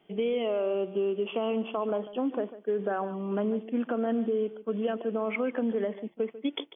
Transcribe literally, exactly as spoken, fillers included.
euh, de, de faire une formation parce que bah, on manipule quand même des produits un peu dangereux comme de l'acide caustique.